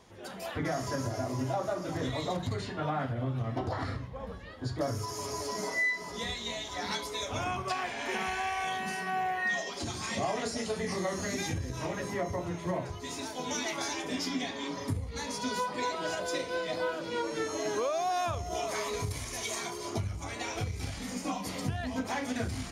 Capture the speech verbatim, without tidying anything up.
Forget I said that. That was, that, that was a bit. I was, I was pushing the line there, wasn't I? Let's go. Yeah, yeah, yeah. I'm still. Oh my God! I want to see some people go crazy. I want to see a proper drop. This is for my fans. Did you get me? Man still spitting this tick. Yeah. Whoa! What kind of things that you have? I want to find out. Stop. He's attacking them.